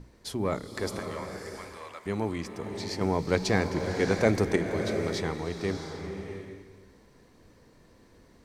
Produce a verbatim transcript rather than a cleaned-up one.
Sua Castagnoli, quando l'abbiamo visto ci siamo abbracciati perché da tanto tempo ci conosciamo, ai tempi